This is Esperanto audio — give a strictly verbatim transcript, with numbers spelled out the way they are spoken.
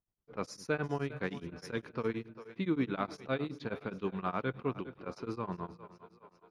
Estas semoj kaj insektoj, tiuj lastaj ĉefe dum la reprodukta sezono.